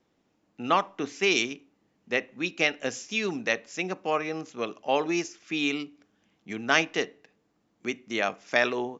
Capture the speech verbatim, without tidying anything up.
Not to say that we can assume that Singaporeans will always feel united with their fellow